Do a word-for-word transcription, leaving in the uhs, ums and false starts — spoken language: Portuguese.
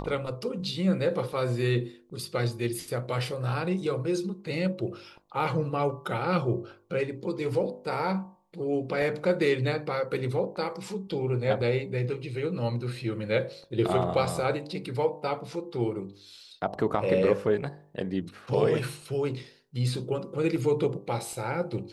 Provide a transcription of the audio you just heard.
trama todinha, né, para fazer os pais dele se apaixonarem e, ao mesmo tempo, arrumar o carro para ele poder voltar para a época dele, né, para ele voltar para o futuro, né, daí, daí de onde veio o nome do filme, né? Ele foi para o Ah, passado e tinha que voltar para o futuro. ah, porque o carro quebrou, foi, né? Ele Foi, foi. foi. Isso, quando, quando ele voltou para o passado.